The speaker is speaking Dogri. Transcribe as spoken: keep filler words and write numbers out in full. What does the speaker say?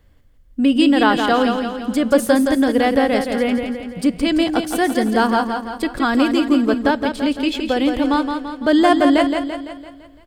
मिगी निराशा होई जे बसंत नगरै दा रैस्टोरैंट, जित्थै में अक्सर जंदा हा, च खाने दी गुणवत्ता पिछले किश ब'रें थमां बल्लै बल्लै